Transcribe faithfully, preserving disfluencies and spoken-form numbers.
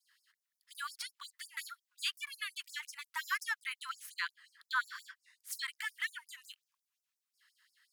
రోజు పొద్దున్న బేకరీ నుండి కాల్చిన తాజా బ్రెడ్ వాసన ఆహా! స్వర్గంలా ఉంటుంది.